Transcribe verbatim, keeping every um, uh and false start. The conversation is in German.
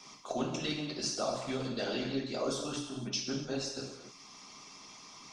Grundlegend ist dafür in der Regel die Ausrüstung mit Schwimmweste.